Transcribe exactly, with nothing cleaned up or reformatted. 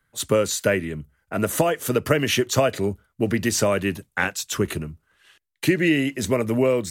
Spurs Stadium, and the fight for the Premiership title will be decided at Twickenham. Q B E is one of the world's